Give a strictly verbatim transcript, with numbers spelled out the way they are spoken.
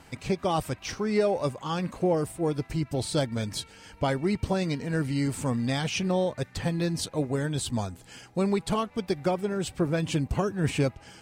and kick off a trio of Encore for the People segments by replaying an interview from National Attendance Awareness Month, when we talked with the Governor's Prevention Partnership